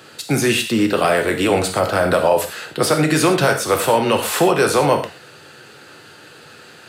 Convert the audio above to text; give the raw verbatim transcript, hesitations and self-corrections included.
sich die drei Regierungsparteien darauf, dass eine Gesundheitsreform noch vor der Sommer